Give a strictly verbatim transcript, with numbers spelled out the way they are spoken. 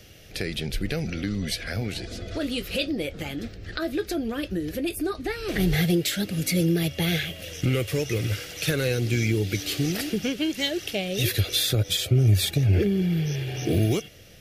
Agents, we don't lose houses. Well, you've hidden it then. I've looked on Rightmove and it's not there. I'm having trouble doing my bag. No problem. Can I undo your bikini? Okay. You've got such smooth skin. Mm. Whoop.